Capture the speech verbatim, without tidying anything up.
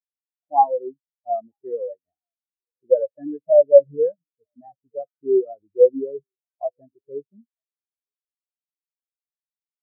quality uh, material right now. We got a fender tag right here, which matches up to uh, the Govier authentication.